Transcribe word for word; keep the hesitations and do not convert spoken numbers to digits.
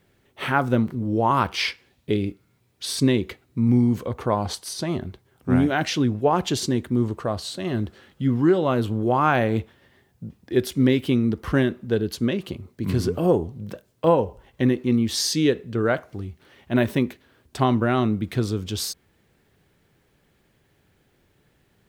have them watch a snake move across sand. When right. you actually watch a snake move across sand, you realize why it's making the print that it's making. Because, mm-hmm. oh, th- oh, and it, and you see it directly. And I think Tom Brown, because of just